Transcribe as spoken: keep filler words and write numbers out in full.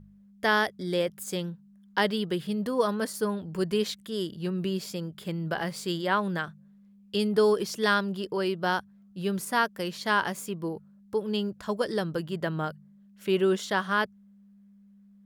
ꯇ ꯂꯦꯠꯁꯤꯡ, ꯑꯔꯤꯕ ꯍꯤꯟꯗꯨ ꯑꯃꯁꯨꯡ ꯕꯨꯙꯤꯁꯠꯀꯤ ꯌꯨꯝꯕꯤꯁꯤꯡ ꯈꯤꯟꯕ ꯑꯁꯤ ꯌꯥꯎꯅ ꯏꯟꯗꯣ ꯏꯁꯂꯥꯝꯒꯤ ꯑꯣꯏꯕ ꯌꯨꯝꯁꯥ ꯀꯩꯁꯥ ꯑꯁꯤꯕꯨ ꯄꯨꯛꯅꯤꯡ ꯊꯧꯒꯠꯂꯝꯕꯒꯤꯗꯃꯛ ꯐꯤꯔꯨꯖ ꯁꯥꯍ